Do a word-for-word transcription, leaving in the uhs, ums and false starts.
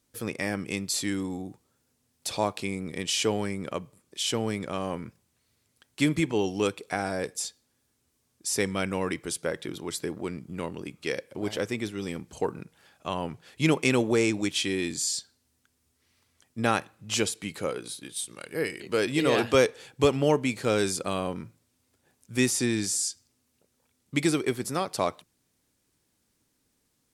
definitely am into talking and showing a showing um giving people a look at, say, minority perspectives, which they wouldn't normally get, which right. I think is really important. Um, you know, in a way which is not just because it's my hey, but you know, yeah. but but more because um, this is because if it's not talked,